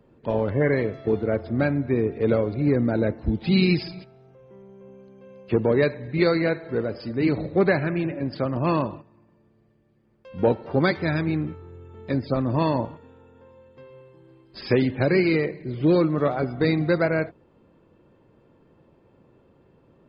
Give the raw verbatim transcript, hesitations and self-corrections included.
قاهر قدرتمند الهی ملکوتی است که باید بیاید به وسیله خود همین انسانها، با کمک همین انسانها سیطره ظلم را از بین ببرد